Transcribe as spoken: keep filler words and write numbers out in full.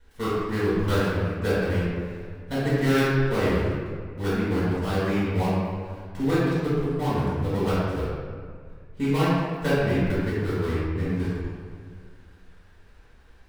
for real pleasure that day, at the Garrick Playhouse, where he went with Irene once to witness the performance of Alexa. He liked that day particularly in this.